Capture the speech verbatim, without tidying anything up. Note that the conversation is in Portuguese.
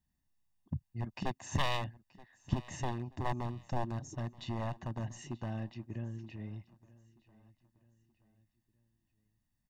E o que que você que que você implementou nessa dieta da cidade grande aí?